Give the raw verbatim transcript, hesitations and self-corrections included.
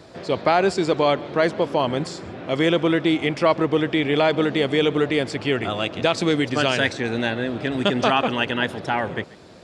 So Paris is about price performance, availability, interoperability, reliability, availability, and security. I like it. That's the way we design it. It's much sexier than that. We can, we can drop in like an Eiffel Tower picture.